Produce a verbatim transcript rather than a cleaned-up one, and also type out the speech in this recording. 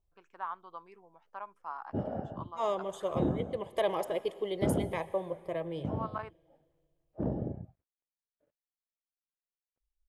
راجل كده عنده ضمير ومحترم، فاكيد ان شاء الله اه هيبقى ما شاء كويس. الله، انت محترمه اصلا، اكيد كل الناس اللي انت عارفاهم اه محترمين. والله.